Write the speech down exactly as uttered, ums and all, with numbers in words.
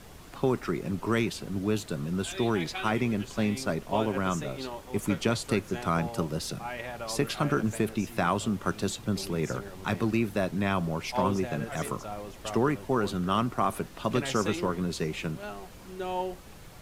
poetry and grace and wisdom in the stories hiding in plain sight all around us if we just take the time to listen. six hundred fifty thousand participants later, I believe that now more strongly than ever. StoryCorps is a nonprofit public service organization. Well, no.